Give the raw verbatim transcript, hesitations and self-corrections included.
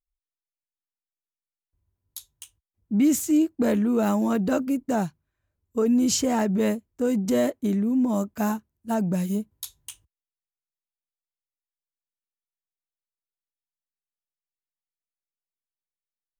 Bísí pẹ̀lú àwọn dókítà oníṣẹ́-abẹ tó jẹ́ ìlú-mọ̀-ọ́-ká lágbàáyé.